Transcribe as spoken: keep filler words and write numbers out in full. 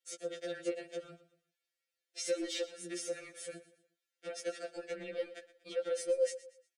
Сто метров где-то там. Все начало сбесаниться. Просто в каком-то мире я проснулась.